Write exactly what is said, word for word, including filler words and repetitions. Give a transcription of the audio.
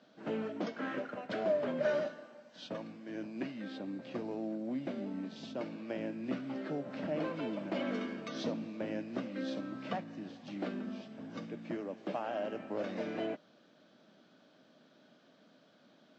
Some men need some killer weed, some man needs cocaine, some man needs some cactus juice to purify the brain.